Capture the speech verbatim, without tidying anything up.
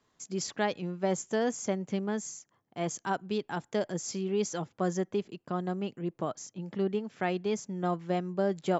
described investor sentiments as upbeat after a series of positive economic reports including Friday's November job